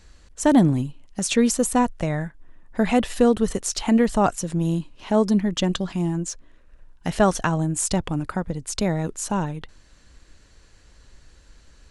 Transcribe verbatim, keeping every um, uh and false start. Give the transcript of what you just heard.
Suddenly, as Teresa sat there, her head filled with its tender thoughts of me, held in her gentle hands, I felt Alan's step on the carpeted stair outside.